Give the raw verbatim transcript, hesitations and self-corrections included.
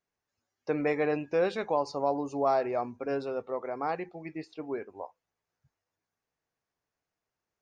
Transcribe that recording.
També garanteix que qualsevol usuari o empresa de programari pugui distribuir-lo.